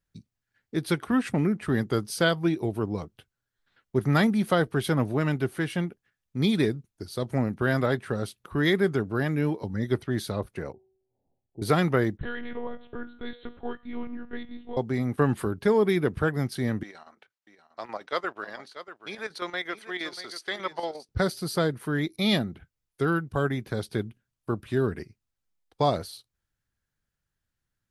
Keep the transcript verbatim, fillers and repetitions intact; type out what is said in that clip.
It's a crucial nutrient that's sadly overlooked. With ninety-five percent of women deficient, Needed, the supplement brand I trust, created their brand new omega three soft gel. Designed by perinatal experts, they support you and your baby's well-being from fertility to pregnancy and beyond. Unlike other brands, other brands Needed's omega three is sustainable, pesticide-free, and third-party tested for purity. Plus,